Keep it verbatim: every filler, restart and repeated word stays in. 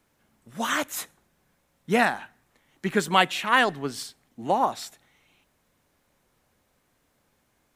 What? Yeah, because my child was lost.